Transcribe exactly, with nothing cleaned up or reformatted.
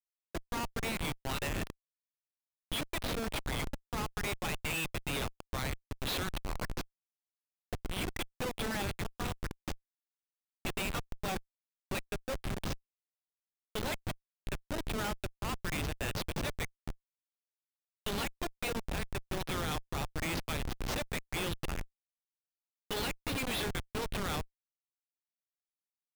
property you wanted, you can search for your property by name in the upper right of the search box. You can filter out your property. In the upper left, click the filters. Select to filter out the properties in that specific. Select the field type to filter out properties by a specific field type. Select the user to filter out